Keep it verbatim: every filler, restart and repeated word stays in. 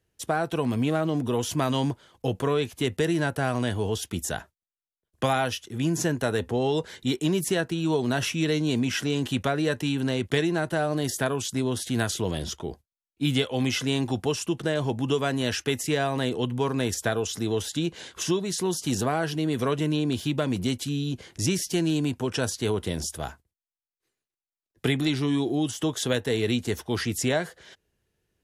s pátrom Milanom Grossmanom o projekte perinatálneho hospica. Plášť Vincenta de Paul je iniciatívou na šírenie myšlienky paliatívnej perinatálnej starostlivosti na Slovensku. Ide o myšlienku postupného budovania špeciálnej odbornej starostlivosti v súvislosti s vážnymi vrodenými chybami detí zistenými počas tehotenstva. Približujú úctu k svätej Rite v Košiciach